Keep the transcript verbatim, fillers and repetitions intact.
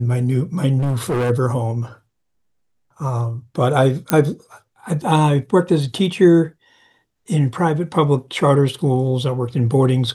my new my new forever home. Um, but I've, I've I've I've worked as a teacher in private public charter schools. I worked in boarding schools.